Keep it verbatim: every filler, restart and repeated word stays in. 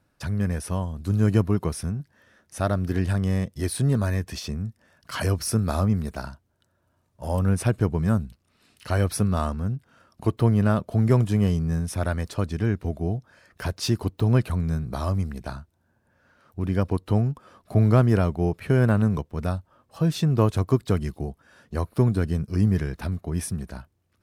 장면에서 눈여겨볼 것은 사람들을 향해 예수님 안에 드신 가엾은 마음입니다. 어언을 살펴보면 가엾은 마음은 고통이나 공경 중에 있는 사람의 처지를 보고 같이 고통을 겪는 마음입니다. 우리가 보통 공감이라고 표현하는 것보다 훨씬 더 적극적이고 역동적인 의미를 담고 있습니다.